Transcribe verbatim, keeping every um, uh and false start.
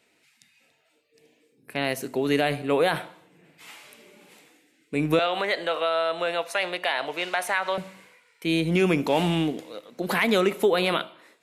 Cái này sự cố gì đây? Lỗi à? Mình vừa mới nhận được mười ngọc xanh với cả một viên ba sao thôi. Thì như mình có cũng khá nhiều lịch phụ anh em ạ.